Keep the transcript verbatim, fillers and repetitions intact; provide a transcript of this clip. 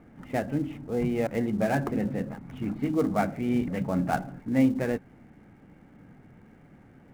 și atunci îi eliberați rețeta și sigur va fi decontat. Ne interesează